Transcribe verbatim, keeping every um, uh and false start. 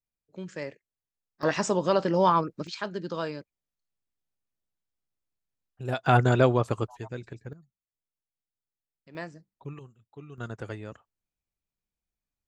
يكون فارق على حسب الغلط اللي هو عمله. مفيش حد بيتغير. لا، أنا لا أوافقك في ذلك الكلام. لماذا؟ كل كلنا نتغير.